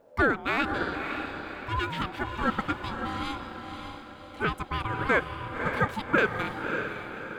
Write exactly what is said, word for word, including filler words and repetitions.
ก่อนหน้านี้พนักงานทำตัวปกติดีใครจะไปรู้ล่ะเขาคิดแบบนั้น